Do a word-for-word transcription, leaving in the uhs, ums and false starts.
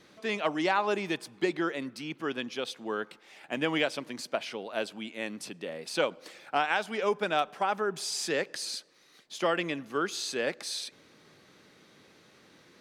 A reality that's bigger and deeper than just work. And then we got something special as we end today. So uh, as we open up Proverbs six, starting in verse six,